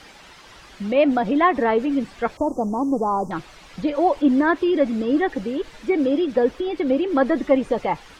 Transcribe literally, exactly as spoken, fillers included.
मैं महिला driving instructor करना नाराज हां जे ओह् इन्ना धीरज नहीं रखदी जे मेरी गलतियें च मेरी मदद करी सकै।